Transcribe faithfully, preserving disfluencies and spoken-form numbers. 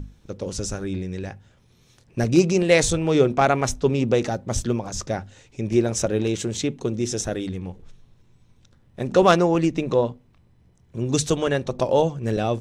Totoo sa sarili nila. Nagiging lesson mo yon para mas tumibay ka at mas lumakas ka. Hindi lang sa relationship, kundi sa sarili mo. And kung ano, ulitin ko, kung gusto mo ng totoo na love,